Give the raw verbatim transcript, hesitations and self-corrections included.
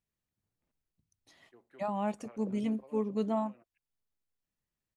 Yok Ya yok, artık bu arkadaşım bilim falan çok güzel kurgudan oynamış.